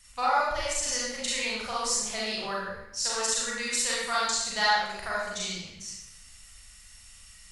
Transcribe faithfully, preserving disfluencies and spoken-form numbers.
Varro placed his infantry in close and heavy order, so as to reduce their front to that of the Carthaginians.